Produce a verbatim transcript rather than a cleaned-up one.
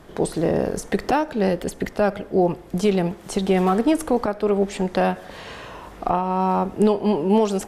после спектакля. Это спектакль о деле Сергея Магнитского, который, в общем-то, ну, можно